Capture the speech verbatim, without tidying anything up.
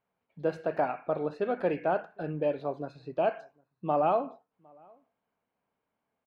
Destacà per la seva caritat envers els necessitats, malalts,